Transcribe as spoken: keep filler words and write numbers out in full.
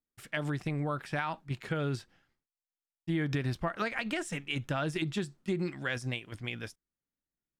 if everything works out because Theo did his part. Like, I guess it, it does. It just didn't resonate with me this